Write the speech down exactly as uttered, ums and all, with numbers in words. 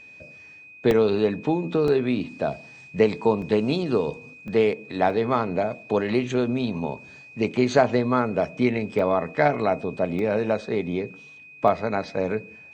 Pero desde el punto de vista del contenido de la demanda, por el hecho mismo de que esas demandas tienen que abarcar la totalidad de la serie, pasan a ser